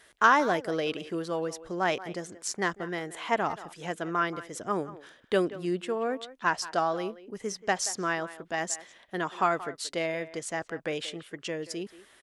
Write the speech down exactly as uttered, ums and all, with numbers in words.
I like a lady who is always polite and doesn't snap a man's head off if he has a mind of his own. Don't you, George? Asked Dolly, with his best smile for Bess and a Harvard stare of disapprobation for Josie.